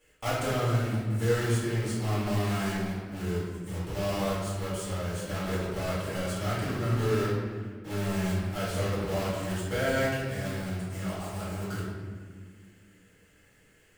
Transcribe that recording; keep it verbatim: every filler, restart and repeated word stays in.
I've done various things online with, you know, blogs, websites, downloaded podcasts. And I can remember when I started a blog years back, and you know, I'm like, look,